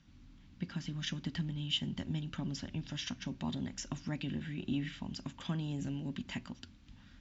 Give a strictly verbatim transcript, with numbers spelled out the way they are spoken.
because it will show determination that many problems and infrastructural bottlenecks of regulatory reforms of cronyism will be tackled.